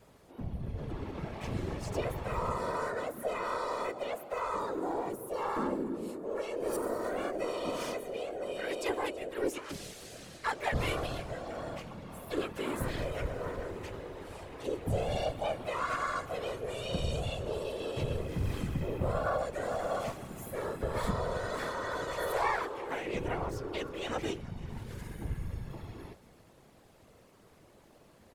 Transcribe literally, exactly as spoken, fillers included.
Що сталося? Де сталося? Минуле не змінить. Прощавайте, друзі. Академія. Стрітизм. І тільки так віднині буду собою. Привіт, Роуз. Відкинутий.